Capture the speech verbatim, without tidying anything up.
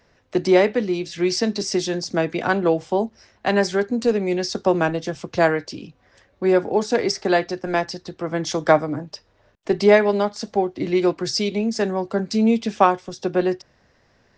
The D A believes recent decisions may be unlawful and has written to the municipal manager for clarity. We have also escalated the matter to provincial government. The D A will not support illegal proceedings and will continue to fight for stability